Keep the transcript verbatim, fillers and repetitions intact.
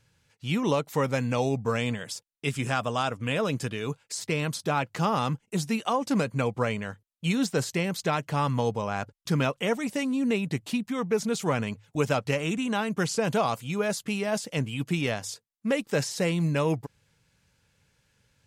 You look for the no-brainers. If you have a lot of mailing to do, Stamps dot com is the ultimate no-brainer. Use the Stamps dot com mobile app to mail everything you need to keep your business running with up to eighty-nine percent off U S P S and U P S. Make the same no-brainer.